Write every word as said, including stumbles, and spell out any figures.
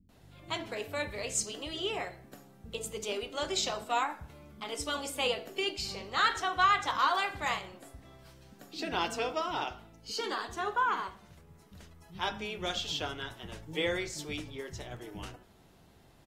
and pray for a very sweet new year. It's the day we blow the shofar, and it's when we say a big Shana Tova to all our friends. Shana Tova! Shana Tova! Happy Rosh Hashanah and a very sweet year to everyone.